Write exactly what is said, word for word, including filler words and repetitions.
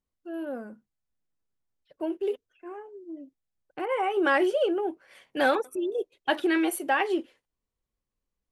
Ah, que complicado. É, imagino. Não, sim. Aqui na minha cidade.